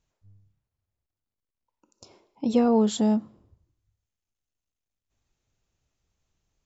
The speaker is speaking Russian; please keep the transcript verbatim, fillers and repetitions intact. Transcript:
я уже